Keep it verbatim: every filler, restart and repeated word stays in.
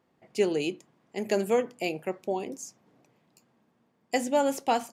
delete, and convert anchor points, as well as path